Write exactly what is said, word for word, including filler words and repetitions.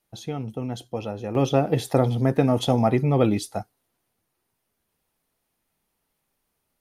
Les sensacions d'una esposa gelosa es transmeten al seu marit novel·lista.